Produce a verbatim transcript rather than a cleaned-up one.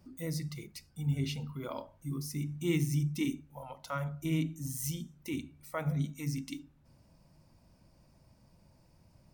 hesitate in Haitian Creole. You will say hésiter. One more time, hésiter. Finally, hésiter.